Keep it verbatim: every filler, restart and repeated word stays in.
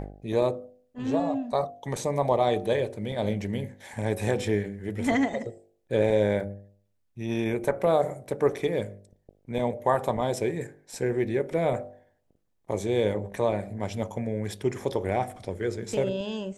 E ela já Hum. tá começando a namorar a ideia também, além de mim, a ideia de vir para essa casa. É, e até, pra, até porque, né, um quarto a mais aí serviria para fazer o que ela imagina como um estúdio fotográfico, talvez, aí, sabe? Sim,